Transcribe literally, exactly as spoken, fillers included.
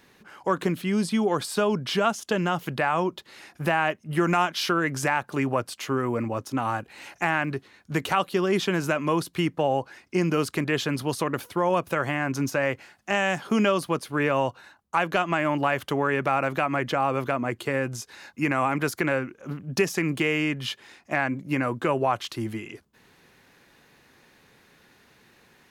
or confuse you or sow just enough doubt that you're not sure exactly what's true and what's not. And the calculation is that most people in those conditions will sort of throw up their hands and say, eh, who knows what's real? I've got my own life to worry about. I've got my job. I've got my kids. You know, I'm just going to disengage and, you know, go watch T V.